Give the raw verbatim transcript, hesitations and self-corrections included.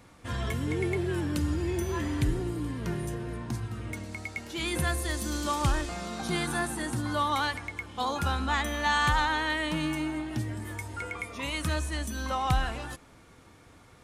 Jesus is Lord, Jesus is Lord over my life. Jesus is Lord.